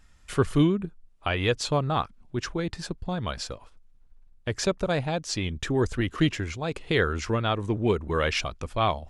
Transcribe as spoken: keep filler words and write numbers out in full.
For food, I yet saw not which way to supply myself, except that I had seen two or three creatures like hares run out of the wood where I shot the fowl.